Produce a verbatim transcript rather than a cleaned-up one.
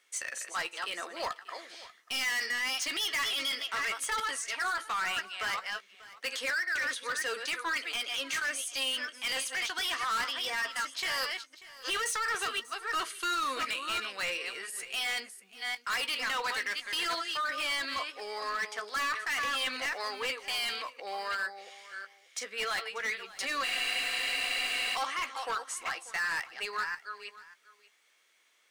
like in a war. And to me, that in and of itself is terrifying, but the characters were so different and interesting, and especially Hadi had such a, he was sort of a buffoon in ways, and I didn't know whether to feel for him, or to laugh at him, or with him, or to be like, what are you doing? All had quirks like that. They were